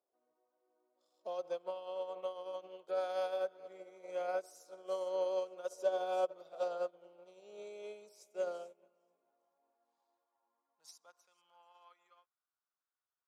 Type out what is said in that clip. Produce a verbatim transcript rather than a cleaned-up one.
خادمان آنقدر بی اصل و نسب هم نیستن. نسبت ما